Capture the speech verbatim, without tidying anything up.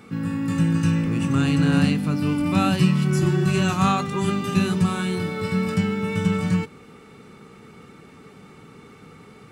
Durch meine Eifersucht war ich zu ihr hart und gemein.